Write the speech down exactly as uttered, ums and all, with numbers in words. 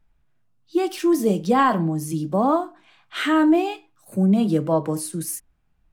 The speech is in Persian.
یک روز گرم و زیبا همه خونه بابا سوسکی